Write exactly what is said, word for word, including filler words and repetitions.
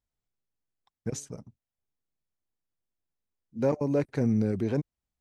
يس. ده والله كان بيغني